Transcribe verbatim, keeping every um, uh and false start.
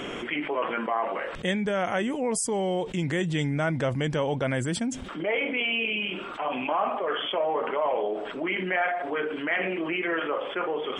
people of Zimbabwe. And uh, are you also engaging non-governmental organizations? Maybe a month or so ago, we met with many leaders of civil